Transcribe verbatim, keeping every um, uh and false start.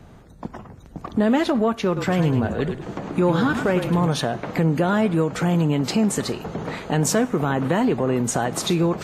No matter what your training mode, your heart rate monitor can guide your training intensity and so provide valuable insights to your